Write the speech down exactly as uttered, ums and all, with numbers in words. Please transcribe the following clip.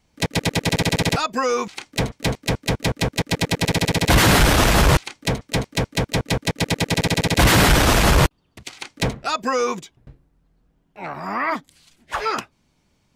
Approved. Approved. Uh-huh. Uh.